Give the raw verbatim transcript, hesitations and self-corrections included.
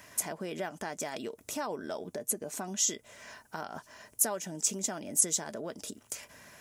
才会让大家有跳楼的这个方式，呃，造成青少年自杀的问题。